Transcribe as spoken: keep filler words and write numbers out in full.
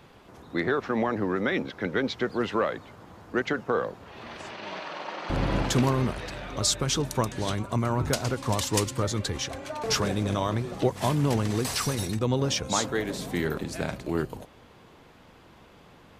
We hear from one who remains convinced it was right, Richard Pearl. Tomorrow night, a special Frontline America at a Crossroads presentation. Training an army or unknowingly training the militias. My greatest fear is that we're